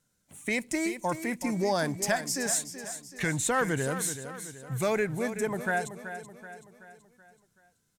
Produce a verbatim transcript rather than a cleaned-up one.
fifty or fifty-one Texas conservatives voted with Democrats